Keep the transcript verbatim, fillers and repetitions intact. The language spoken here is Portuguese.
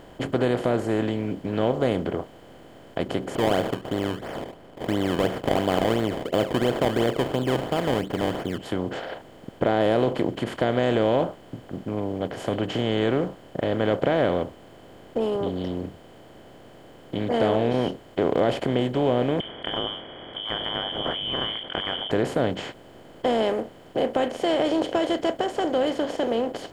A gente poderia fazer ele em, em novembro. Aí o que, que você acha que, que vai ficar mais... Ela queria saber a questão do orçamento, né? Se, se, pra ela, o que, o que ficar melhor no, na questão do dinheiro é melhor pra ela. Sim. E, então, é. eu, eu acho que meio do ano... Interessante. É, pode ser, a gente pode até passar dois orçamentos